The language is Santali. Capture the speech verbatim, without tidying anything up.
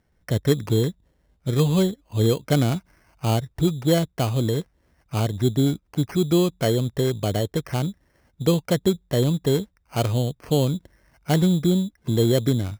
ᱠᱟᱛᱮᱫ ᱜᱮ ᱨᱚᱦᱚᱭ ᱦᱩᱭᱩᱜ ᱠᱟᱱᱟ ᱟᱨ ᱴᱷᱤᱠ ᱜᱮᱭᱟ ᱛᱟᱦᱚᱞᱮ ᱟᱨ ᱡᱩᱫᱤ ᱠᱤᱪᱷᱩ ᱫᱚ ᱛᱟᱭᱚᱢ ᱛᱮ ᱵᱟᱰᱟᱭ ᱛᱮᱠᱷᱟᱱ ᱫᱚ ᱠᱟᱹᱴᱤᱡ ᱛᱟᱭᱚᱢ ᱛᱮ ᱟᱨᱦᱚᱸ ᱯᱷᱳᱱ ᱟᱹᱞᱤᱧ ᱵᱤᱱ ᱞᱟᱹᱭ ᱟᱹᱵᱤᱱᱟ